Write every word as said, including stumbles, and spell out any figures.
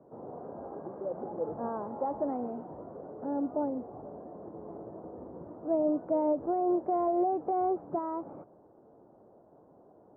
हाँ क्या सुनाएंगे? Point twinkle twinkle little star